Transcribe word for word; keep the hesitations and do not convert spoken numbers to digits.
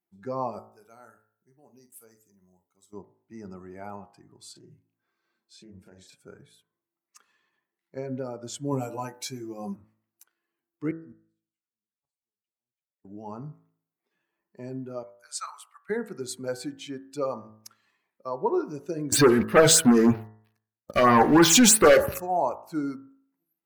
God that our we won't need faith anymore because we'll be in the reality. We'll see, see him face to face. And uh, this morning I'd like to um, bring one. And uh, as I was preparing for this message, it um, uh, one of the things that impressed me uh, was just that thought through